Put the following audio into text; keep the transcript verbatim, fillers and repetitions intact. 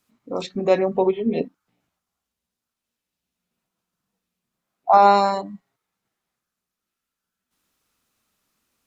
Eu acho que me daria um pouco de medo. Ah,